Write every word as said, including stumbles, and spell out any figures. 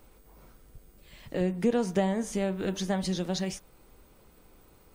Gyros Dance, ja przyznam się, że wasza